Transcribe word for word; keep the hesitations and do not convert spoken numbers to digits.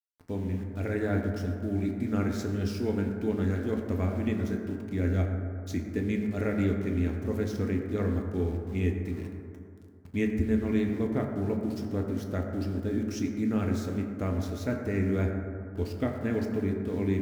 Pommin räjäytyksen kuuli Inarissa myös Suomen tuon ajan johtava ydinasetutkija ja sittemmin radiokemian professori Jorma K. Miettinen. Miettinen oli lokakuun lopussa tuhatyhdeksänsataakuusikymmentäyksi Inarissa mittaamassa säteilyä, koska Neuvostoliitto oli